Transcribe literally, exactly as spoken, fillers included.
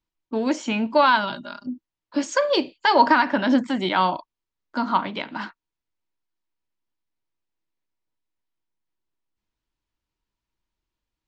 独行惯了的，可所以在我看来，可能是自己要更好一点吧。